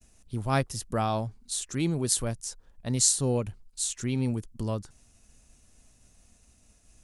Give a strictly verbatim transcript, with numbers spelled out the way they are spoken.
He wiped his brow, streaming with sweat, and his sword, streaming with blood.